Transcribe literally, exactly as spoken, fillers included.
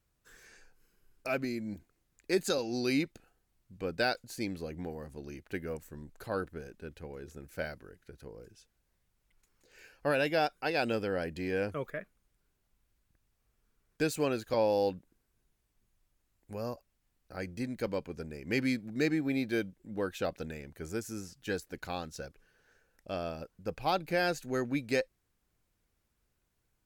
I mean, it's a leap, but that seems like more of a leap to go from carpet to toys than fabric to toys. All right, I got I got another idea. Okay. This one is called, well, I didn't come up with a name. Maybe maybe we need to workshop the name, because this is just the concept. Uh, the podcast where we get